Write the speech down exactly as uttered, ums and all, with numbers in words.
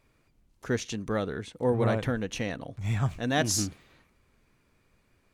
Christian Brothers, or would right. I turn a channel? Yeah. And that's, mm-hmm.